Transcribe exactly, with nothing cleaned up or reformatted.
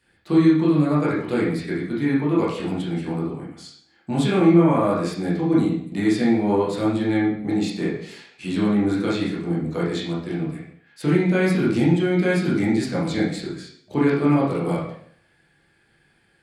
ということの中で答えにつけていくということが基本中の基本だと思います。もちろん今はですね、特に冷戦後さんじゅうねんめにして非常に難しい局面を迎えてしまっているので、それに対する現状に対する現実感は間違いない必要です。これやってなかったらば